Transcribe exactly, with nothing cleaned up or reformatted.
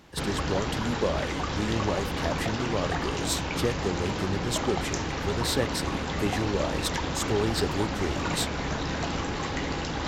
This is brought to you by real-life captioned eroticas. Check the link in the description for the sexy, visualized stories of your dreams.